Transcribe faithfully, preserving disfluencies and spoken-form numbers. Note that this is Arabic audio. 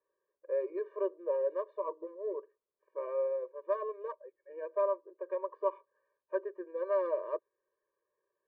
يفرض نفسه على الجمهور. ففعلا لا، يعني هي فعلا انت كلامك صح، حته ان انا